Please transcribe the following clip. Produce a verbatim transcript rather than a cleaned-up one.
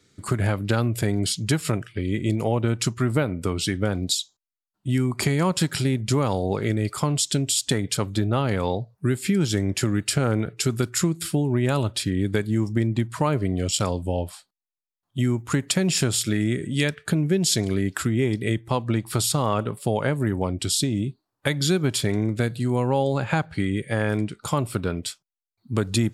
could have done things differently in order to prevent those events. You chaotically dwell in a constant state of denial, refusing to return to the truthful reality that you've been depriving yourself of. You pretentiously yet convincingly create a public facade for everyone to see, exhibiting that you are all happy and confident. But deep